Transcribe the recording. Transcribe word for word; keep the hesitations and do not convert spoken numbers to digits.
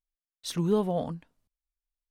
Sludrevogn